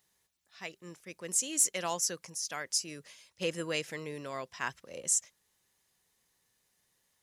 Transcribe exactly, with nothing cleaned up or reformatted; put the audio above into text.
heightened frequencies, it also can start to pave the way for new neural pathways.